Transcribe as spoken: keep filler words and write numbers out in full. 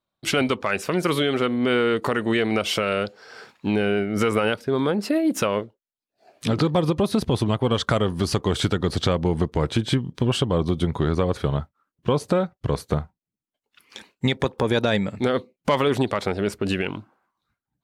przylęt do państwa, więc rozumiem, że my korygujemy nasze zeznania w tym momencie i co? Ale to bardzo prosty sposób. Nakładasz karę w wysokości tego, co trzeba było wypłacić i proszę bardzo, dziękuję, załatwione. Proste? Proste. Nie podpowiadajmy. No, Paweł, już nie patrzę na ciebie z podziwiem.